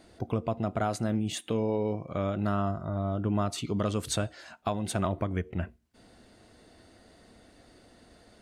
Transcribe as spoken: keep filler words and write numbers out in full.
poklepat na prázdné místo na domácí obrazovce a on se naopak vypne.